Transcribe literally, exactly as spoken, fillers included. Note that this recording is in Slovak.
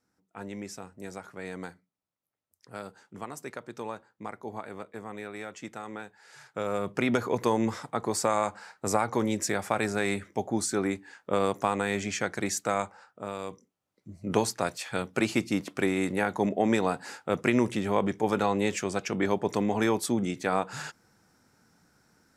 ani my sa nezachvejeme. V dvanástej kapitole Markovho evanjelia čítame príbeh o tom, ako sa zákonníci a farizei pokúsili pána Ježiša Krista dostať, prichytiť pri nejakom omyle, prinútiť ho, aby povedal niečo, za čo by ho potom mohli odsúdiť. A